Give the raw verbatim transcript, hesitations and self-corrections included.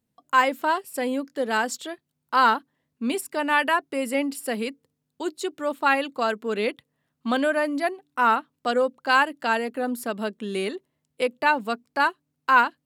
IIFA संयुक्त राष्ट्र आ मिस कनाडा पेजेंट सहित उच्च प्रोफाइल कॉर्पोरेट, मनोरञ्जन आ परोपकार कार्यक्रमसभक लेल एकटा वक्ता आ